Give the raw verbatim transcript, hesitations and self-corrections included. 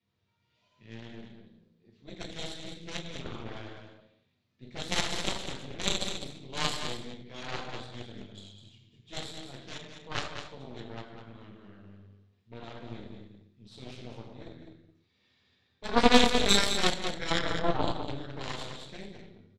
And if we could just keep thinking on that, because that's something, amazing blessing that God has given us. Just, I can't quite fully wrap my mind around it, but I believe it, and so should all of you. But what is the best thing that God has done in your process kingdom?